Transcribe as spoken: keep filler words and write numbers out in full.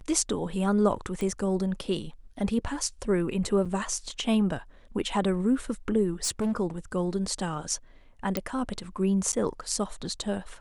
This door he unlocked with his golden key, and he passed through into a vast chamber, which had a roof of blue sprinkled with golden stars, and a carpet of green silk soft as turf.